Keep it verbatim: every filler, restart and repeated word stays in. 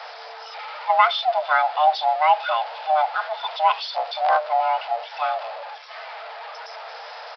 The Russian design engine Whitehead in an opposite direction to North American standards.